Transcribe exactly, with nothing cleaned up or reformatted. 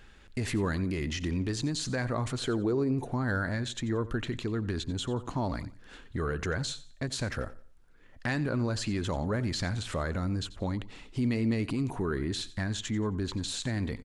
If you are engaged in business, that officer will inquire as to your particular business or calling, your address, et cetera. And unless he is already satisfied on this point, he may make inquiries as to your business standing.